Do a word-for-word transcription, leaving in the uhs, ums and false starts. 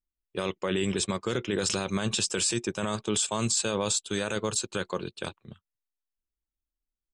Jalgpalli Inglismaa kõrgligas läheb Manchester City täna õhtul Swansea vastu järjekordset rekordit jahtma.